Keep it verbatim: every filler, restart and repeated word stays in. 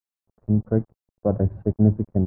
pinprick but a significant